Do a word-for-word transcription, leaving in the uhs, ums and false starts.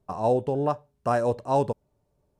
autolla tai oot auto